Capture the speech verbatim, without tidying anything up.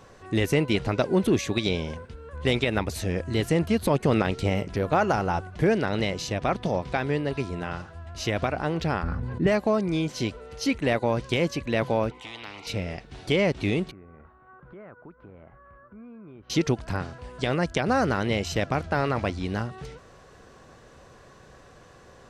레전디 탄다 운주 슈긴 랭게 넘버 two 레전디 조경 난켄 저가라라 표난네 셰바르토 까면는 게 이나 셰바르 앙자 레고 니직 직레고 계직레고 주낭체 계든 계구계 니니 시죽타 양나 갸나나네 셰바르 땅나바 이나